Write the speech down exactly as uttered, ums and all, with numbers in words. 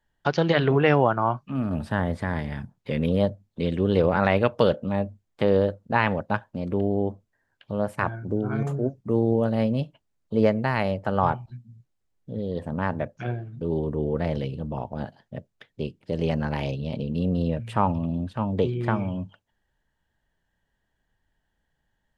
เขาจะเรียนรู้เร็วอะเนาะอืมใช่ใช่ครับเดี๋ยวนี้เรียนรู้เร็วอะไรก็เปิดมาเจอได้หมดนะเนี่ยดูโทรศัอ่พท์ดู า YouTube ดูอะไรนี่เรียนได้ตลอดอืมเออสามารถแบบเอดูอดูได้เลยก็บอกว่าแบบเด็กจะเรียนอะไรอย่างเงี้ยเดี๋ยวนี้มีแบบช่องช่องเด็กที่ช่อง